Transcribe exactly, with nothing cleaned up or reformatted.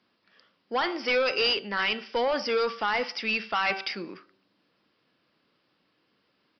one zero eight nine four zero five three five two.